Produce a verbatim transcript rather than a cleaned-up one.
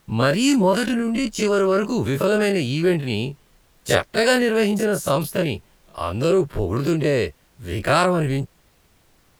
మరీ మొదటి నుండి చివరి వరకు విఫలమైన ఈవెంట్ని చక్కగా నిర్వహించిన సంస్థని అందరూ పొగుడుతుంటే వికారం అనిపిం